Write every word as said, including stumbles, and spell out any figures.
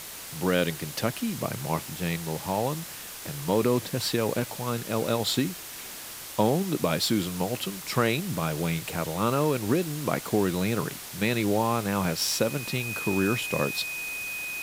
Bred in Kentucky by Martha Jane Mulholland and Moto Tessio Equine L L C. Owned by Susan Moulton, trained by Wayne Catalano, and ridden by Corey Lanery. Manny Wah now has seventeen career starts